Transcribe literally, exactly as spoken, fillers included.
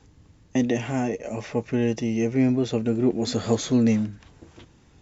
at the height of popularity every members of the group was a household name